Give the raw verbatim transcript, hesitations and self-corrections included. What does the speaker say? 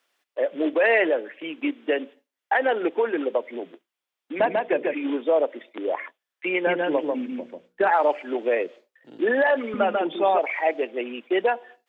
مبالغ فيه جدا. انا اللي كل اللي بطلبه مكتب في وزاره السياحه، في ناس لطيفه تعرف لغات، لما تصار حاجه زي كده